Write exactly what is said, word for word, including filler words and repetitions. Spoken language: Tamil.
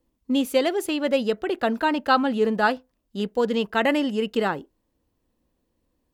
நீ செலவு செய்வதை எப்படி கண்காணிக்காமல் இருந்தாய்? இப்போது நீ கடனில் இருக்கிறாய்.